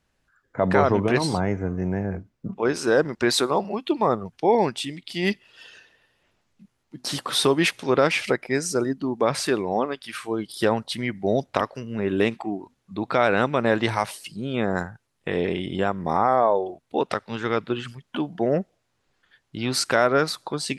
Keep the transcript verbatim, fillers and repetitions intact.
Acabou Cara, me jogando impress... mais ali, né? Pois é, me impressionou muito, mano. Pô, um time que, que soube explorar as fraquezas ali do Barcelona, que foi, que é um time bom, tá com um elenco do caramba, né? Ali Rafinha, é, Yamal, pô, tá com jogadores muito bons. E os caras conseguiram